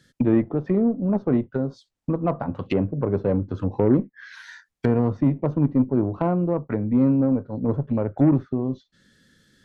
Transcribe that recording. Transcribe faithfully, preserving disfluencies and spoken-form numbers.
Dedico así unas horitas, no, no tanto tiempo, porque obviamente es un hobby, pero sí paso mi tiempo dibujando, aprendiendo, me, to- me gusta tomar cursos.